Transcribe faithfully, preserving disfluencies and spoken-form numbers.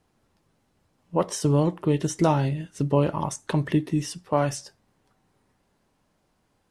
"What's the world's greatest lie?" the boy asked, completely surprised.